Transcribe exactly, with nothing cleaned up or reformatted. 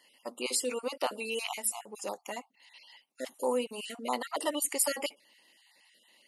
आती है शुरू में, तभी ये ऐसा हो जाता है। पर कोई नहीं है, मैं ना मतलब इसके साथ एक